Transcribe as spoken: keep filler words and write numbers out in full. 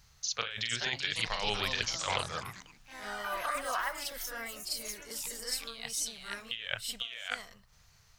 but I do think that he probably did some of them. No, no, I was referring to, is, is this where we see Rumi? Yeah, she yeah. In?